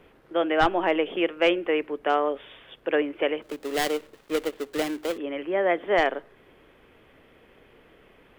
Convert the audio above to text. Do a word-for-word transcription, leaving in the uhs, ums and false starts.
donde vamos a elegir veinte diputados provinciales titulares, siete suplentes, y en el día de ayer